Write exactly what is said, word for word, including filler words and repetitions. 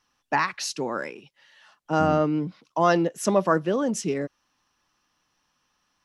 backstory um, on some of our villains here.